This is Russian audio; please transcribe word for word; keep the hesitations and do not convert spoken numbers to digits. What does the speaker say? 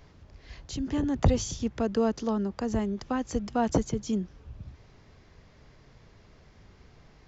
чемпионат россии по дуатлону казань двадцать двадцать один